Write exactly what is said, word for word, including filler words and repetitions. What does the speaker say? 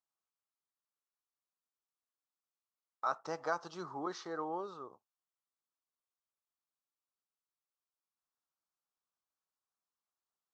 Até gato de rua cheiroso.